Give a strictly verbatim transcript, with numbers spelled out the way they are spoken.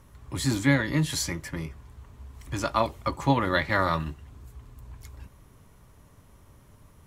which is very interesting to me. Because I'll, I'll quote it right here. Um,